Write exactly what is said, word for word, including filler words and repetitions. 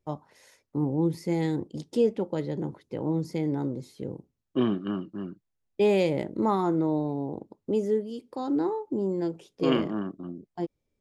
あ、うん、温泉、池とかじゃなくて温泉なんですよ。うんうんうん。で、まあ、あの、水着かなみんな着うて。んうんうん。はい